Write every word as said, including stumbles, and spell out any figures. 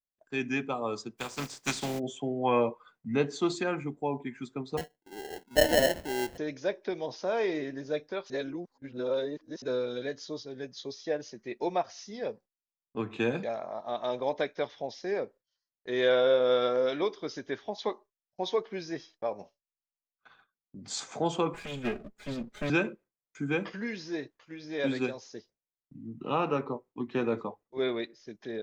aidé par euh, cette personne. C'était son, son euh, aide sociale, je crois, ou quelque chose comme ça. C'est exactement ça. Et les acteurs, c'est Loup. L'aide so sociale, c'était Omar Sy. Ok. Un, un, un grand acteur français. Et euh, l'autre, c'était François, François Cluzet, pardon. François Cluzet. Cluzet Cluzet Cluzet, Cluzet avec un C. Ah, d'accord. Ok, d'accord. Oui, oui, c'était